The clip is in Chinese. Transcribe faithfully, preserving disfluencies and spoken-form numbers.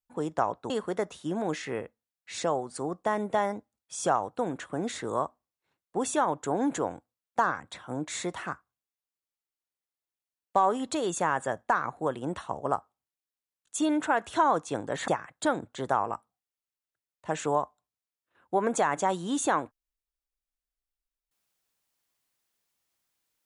回导读。这回的题目是手足眈眈，小动唇舌，不孝种种，大成吃踏。宝玉这下子大祸临头了。金钏跳井的事贾政知道了，他说：我们贾家一向